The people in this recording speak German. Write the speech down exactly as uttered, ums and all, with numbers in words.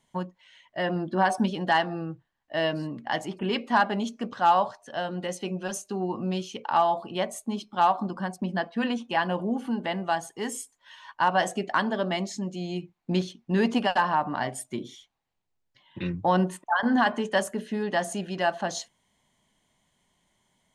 Und, ähm, du hast mich in deinem, ähm, als ich gelebt habe, nicht gebraucht. Ähm, deswegen wirst du mich auch jetzt nicht brauchen. Du kannst mich natürlich gerne rufen, wenn was ist. Aber es gibt andere Menschen, die mich nötiger haben als dich. Mhm. Und dann hatte ich das Gefühl, dass sie wieder verschwindet.